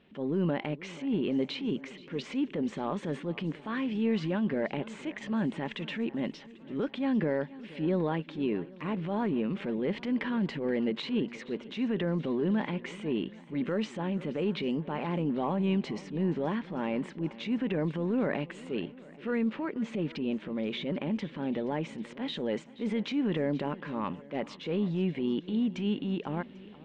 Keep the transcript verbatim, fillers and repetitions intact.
Voluma X C in the cheeks perceive themselves as looking five years younger at six months after treatment. Look younger, feel like you. Add volume for lift and contour in the cheeks with Juvederm Voluma X C. Reverse signs of aging by adding volume to smooth laugh lines with Juvederm Volure X C. For important safety information and to find a licensed specialist, visit Juvederm dot com. That's J U V E D E R